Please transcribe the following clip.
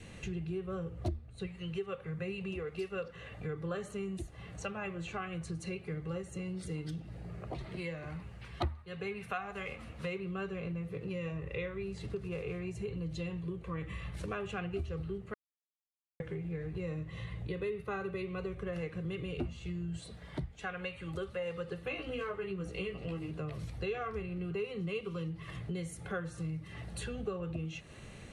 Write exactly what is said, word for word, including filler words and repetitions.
you to give up, so you can give up your baby or give up your blessings. Somebody was trying to take your blessings, and yeah, your baby father, baby mother, and then, yeah, Aries. You could be an Aries hitting the gem blueprint. Somebody was trying to get your blueprint here. Yeah, your baby father, baby mother could have had commitment issues, trying to make you look bad, but the family already was in on it though. They already knew. They enabling this person to go against you.